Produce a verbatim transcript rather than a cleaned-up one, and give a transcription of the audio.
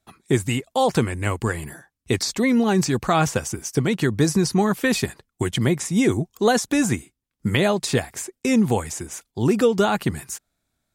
is the ultimate no-brainer. It streamlines your processes to make your business more efficient, which makes you less busy. Mail checks, invoices, legal documents,